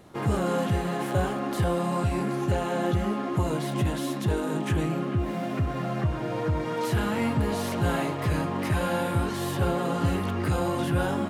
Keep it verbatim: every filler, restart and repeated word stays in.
Time is like a carousel, it goes round.